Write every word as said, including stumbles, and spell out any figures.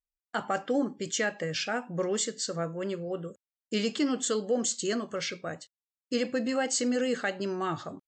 а потом, печатая шаг, броситься в огонь и воду, или кинуться лбом в стену прошипать, или побивать семерых одним махом.